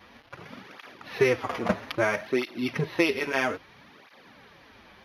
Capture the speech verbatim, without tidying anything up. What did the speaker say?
See if I can, uh, see, you can see it in there.